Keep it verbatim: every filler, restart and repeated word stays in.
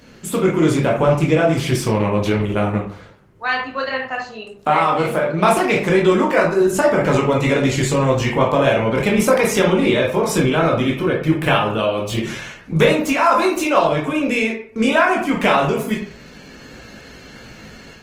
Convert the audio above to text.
Giusto per curiosità, quanti gradi ci sono oggi a Milano? Guarda, tipo trentacinque. Ah, perfetto. Ma sai che credo, Luca, sai per caso quanti gradi ci sono oggi qua a Palermo? Perché mi sa che siamo lì, eh? Forse Milano addirittura è più calda oggi. venti, ah, ventinove, quindi Milano è più caldo.